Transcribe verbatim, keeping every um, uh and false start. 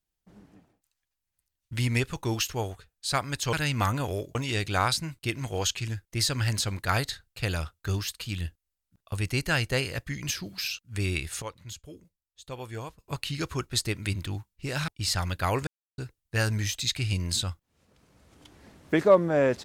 Vi er med på Ghostwalk sammen med Torben i mange år, og Erik Larsen gennem Roskilde, det som han som guide kalder Ghostkilde. Og ved det, der i dag er byens hus ved Fondens Bro, stopper vi op og kigger på et bestemt vindue. Her har i samme gavlværelse været mystiske hændelser. Velkommen til